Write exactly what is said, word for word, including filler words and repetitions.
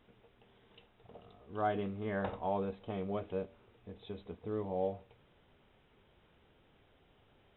uh, right in here. All this came with it. It's just a through hole.